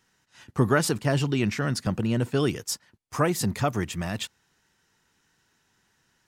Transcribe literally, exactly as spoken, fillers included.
Progressive Casualty Insurance Company and Affiliates. Price and coverage match.